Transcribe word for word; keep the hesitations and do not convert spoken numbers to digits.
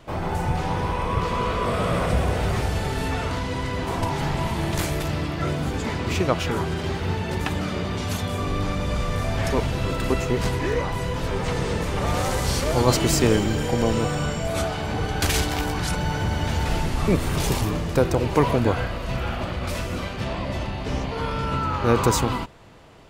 是老师。Oh, trop tué. On va voir ce que c'est le commandement. T'interromps pas le combat. Adaptation.